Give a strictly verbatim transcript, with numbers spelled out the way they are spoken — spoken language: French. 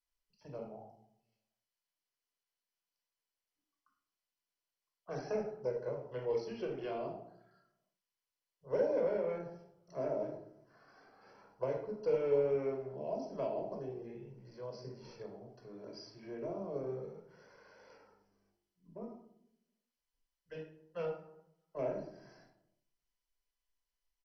finalement. D'accord. Mais moi aussi, j'aime bien, hein. Ouais, ouais, ouais. Ouais, ouais. Bah écoute, euh, bon, c'est marrant qu'on ait une vision assez différente euh, à ce sujet-là. euh. Moi, mais, euh, ouais.